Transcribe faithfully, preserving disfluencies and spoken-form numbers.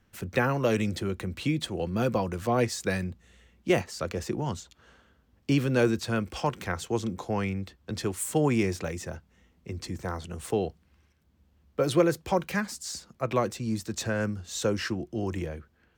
for downloading to a computer or mobile device, then yes, I guess it was. Even though the term podcast wasn't coined until four years later in two thousand four. But as well as podcasts, I'd like to use the term social audio.